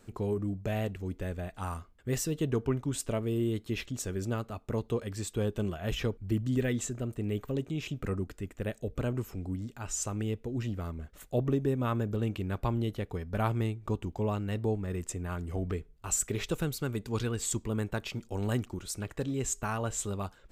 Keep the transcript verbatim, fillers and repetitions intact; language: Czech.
kódu B dva T V A. Ve světě doplňků stravy je těžký se vyznat a proto existuje tenhle e-shop. Vybírají se tam ty nejkvalitnější produkty, které opravdu fungují a sami je používáme. V oblibě máme bylinky na paměť, jako je brahmy, gotu kola nebo medicinální houby. A s Krištofem jsme vytvořili suplementační online kurz, na který je stále sleva